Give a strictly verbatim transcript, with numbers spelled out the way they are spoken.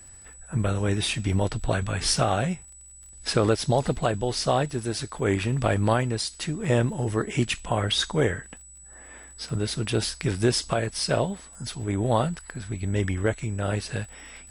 And by the way, this should be multiplied by psi. So let's multiply both sides of this equation by minus two m over h bar squared. So this will just give this by itself. That's what we want, because we can maybe recognize a